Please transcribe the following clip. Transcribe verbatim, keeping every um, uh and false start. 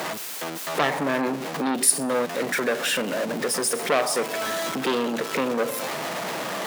Pac-Man needs no introduction. I mean, this is the classic game, the king of